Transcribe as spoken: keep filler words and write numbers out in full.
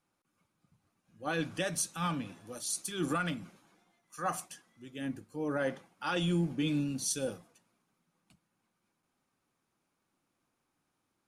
While Dead's army was still running, Krufft began to co-write Are You Being Served?